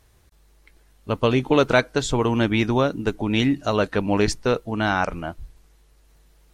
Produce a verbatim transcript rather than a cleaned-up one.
La pel·lícula tracta sobre una vídua de conill a la que molesta una arna.